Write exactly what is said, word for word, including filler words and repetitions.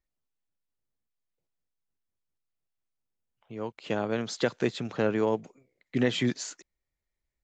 Yok ya, benim sıcakta içim kararıyor. O güneş yüz-